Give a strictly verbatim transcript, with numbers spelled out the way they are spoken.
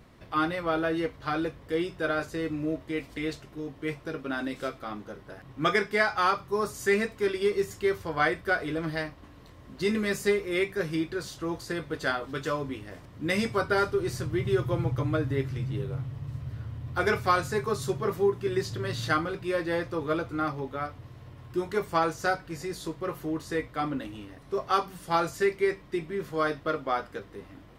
आने वाला ये फल कई तरह से मुंह के टेस्ट को बेहतर बनाने का काम करता है। मगर क्या आपको सेहत के लिए इसके फवाइद का इल्म है, जिनमें से एक हीट स्ट्रोक से बचाव बचाव भी है? नहीं पता तो इस वीडियो को मुकम्मल देख लीजिएगा। अगर फालसे को सुपर फूड की लिस्ट में शामिल किया जाए तो गलत ना होगा, क्योंकि फालसा किसी सुपर फूड से कम नहीं है। तो अब फालसे के तिब्बी फवाइद पर बात करते हैं।